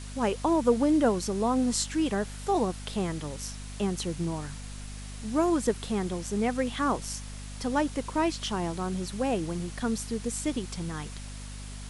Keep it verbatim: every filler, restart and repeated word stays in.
"Why, all the windows along the street are full of candles," answered Nora. "Rows of candles in every house, to light the Christ child on his way when he comes through the city tonight."